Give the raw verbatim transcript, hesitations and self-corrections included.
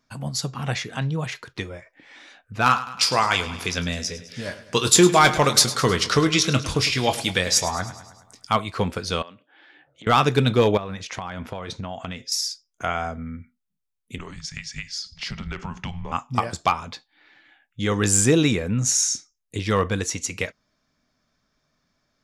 I won so bad. I should. I knew I could do it. That triumph is amazing. Yeah. But the two byproducts of courage. Courage is going to push you off your baseline, out your comfort zone. You're either going to go well and it's triumph, or it's not and it's, um, you know, he's, he's, he's should have never have done that. That, that yeah. was bad. Your resilience is your ability to get